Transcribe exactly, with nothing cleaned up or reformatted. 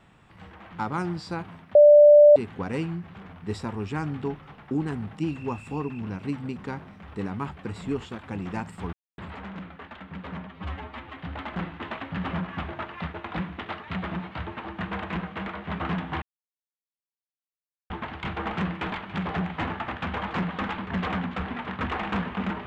Avanza Quarein desarrollando una antigua fórmula rítmica de la más preciosa calidad folclórica.